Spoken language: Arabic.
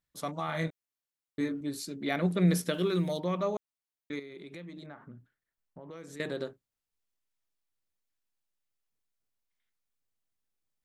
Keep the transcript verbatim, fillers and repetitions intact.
صناع عين. ب- بس يعني ممكن نستغل الموضوع ده إيجابي لينا احنا، موضوع الزيادة ده.